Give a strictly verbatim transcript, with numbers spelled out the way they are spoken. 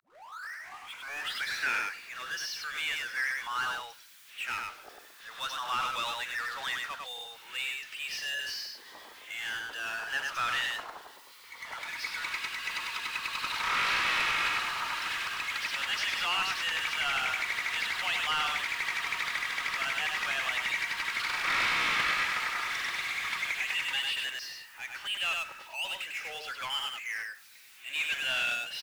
You know, this for me is a very mild shop. There wasn't a lot of welding. There was only a couple lathe pieces, and uh, that's about it. So this exhaust is uh, is quite loud, but that's the way I like it. I did mention this. I cleaned up all the controls are gone up here, and even the